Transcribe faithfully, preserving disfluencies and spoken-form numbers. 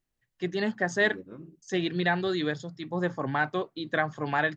¿Qué tienes que hacer? Seguir mirando diversos tipos de formato y transformar el